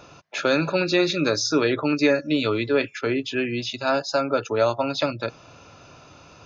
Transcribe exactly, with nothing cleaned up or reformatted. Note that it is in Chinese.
纯空间性的四维空间另有一对垂直于其他三个主要方向的。